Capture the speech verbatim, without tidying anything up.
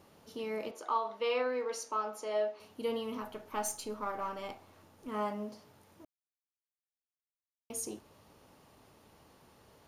Here, it's all very responsive. You don't even have to press too hard on it. And so